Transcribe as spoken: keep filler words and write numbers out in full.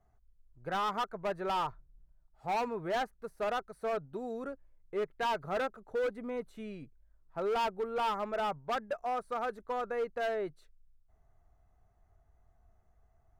ग्राहक बजलाह, "हम व्यस्त सड़कसँ दूर एकटा घरक खोजमे छी, हल्ला गुल्ला हमरा बड्ड असहज कऽ दैत अछि।"